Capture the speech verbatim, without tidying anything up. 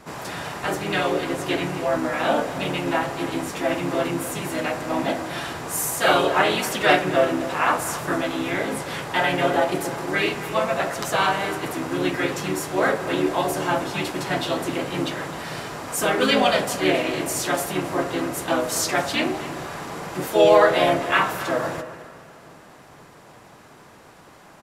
As we know, it is getting warmer out, meaning that it is dragon boating season at the moment. So I used to dragon boat in the past for many years, and I know that it's a great form of exercise, it's a really great team sport, but you also have a huge potential to get injured. So I really wanted today to stress the importance of stretching before and after